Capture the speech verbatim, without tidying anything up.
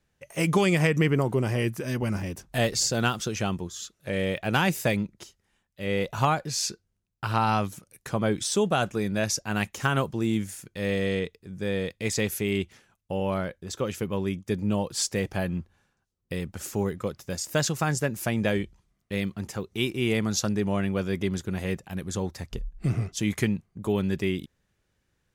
going ahead, maybe not going ahead, uh, went ahead. It's an absolute shambles. Uh, and I think uh, Hearts have come out so badly in this, and I cannot believe uh, the S F A or the Scottish Football League did not step in uh, before it got to this. Thistle fans didn't find out um, until eight a.m. on Sunday morning whether the game was going ahead, and it was all ticket. Mm-hmm. So you couldn't go on the day.